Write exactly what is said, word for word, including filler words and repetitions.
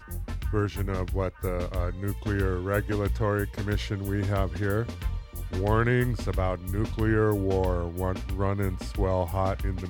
version of what the uh, Nuclear Regulatory Commission we have here. Warnings about nuclear war run, running swell hot in the